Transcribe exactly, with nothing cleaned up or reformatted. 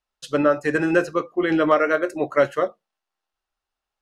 በእናንተ የደህንነት በኩል ለማረጋገጥ ሞክራችኋል?